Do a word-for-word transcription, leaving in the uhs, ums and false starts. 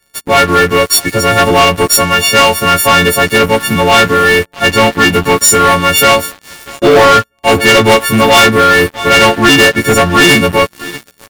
Library books because I have a lot of books on my shelf, and I find if I get a book from the library, I don't read the books that are on my shelf. Or, I'll get a book from the library, but I don't read it because I'm reading the book.